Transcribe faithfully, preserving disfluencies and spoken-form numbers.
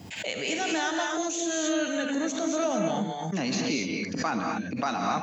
Ε, είδαμε άμαχους νεκρούς στον δρόμο. Ναι, ισχύει. Πάνε, πάνε.